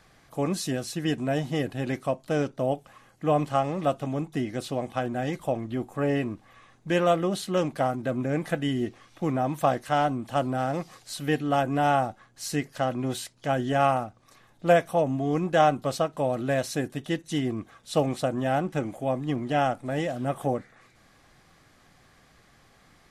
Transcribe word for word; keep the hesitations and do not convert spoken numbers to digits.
คนเสียชีวิตในเหตุเฮลิคอปเตอร์ตกรวมทั้งรัฐมนตรีกระทรวงภายในของยูเครนเบลารุสเริ่มการดำเนินคดีผู้นำฝ่ายค้านท่านนางสวิตลานาซิคานุสกายาและข้อมูลด้านประชากรและเศรษฐกิจจีนส่งสัญญาณถึงความยุ่งยากในอนาคต